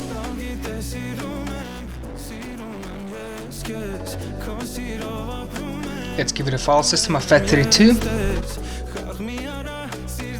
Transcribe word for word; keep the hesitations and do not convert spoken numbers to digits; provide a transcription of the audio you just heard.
Tam gite si rumem, si rumem, yes, yes. Let's give it a file system of FAT thirty-two.